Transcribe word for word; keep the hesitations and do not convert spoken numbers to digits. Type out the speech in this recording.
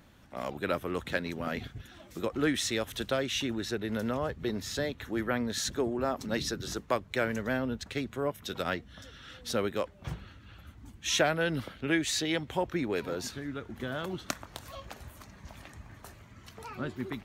Oh, we're going to have a look anyway. We've got Lucy off today. She was ill in the night, been sick. We rang the school up and they said there's a bug going around and to keep her off today. So we got Shannon, Lucy and Poppy with us. Two little girls. There's my big